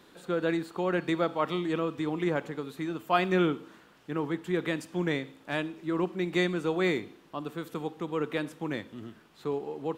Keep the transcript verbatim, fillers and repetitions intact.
that he scored at D Y Patil, you know, the only hat-trick of the season, the final, you know, victory against Pune, and your opening game is away on the fifth of October against Pune. Mm-hmm. So what